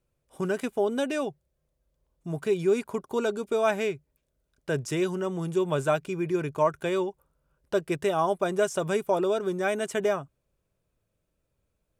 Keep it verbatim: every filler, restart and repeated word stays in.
हुन खे फ़ोन न ॾियो। मूंखे इहो ई खुटिको लॻो पियो आहे त जे हुन मुंहिंजो मज़ाक़ी विडियो रिकॉर्ड कयो, त किथे आउं पंहिंजा सभई फॉलोवर विञाए न छॾियां।